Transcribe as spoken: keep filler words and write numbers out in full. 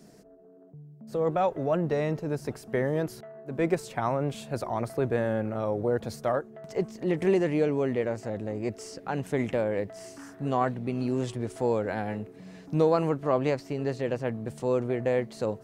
So about one day into this experience, the biggest challenge has honestly been uh, where to start. It's literally the real world data set. Like, it's unfiltered, it's not been used before, and no one would probably have seen this data set before we did. So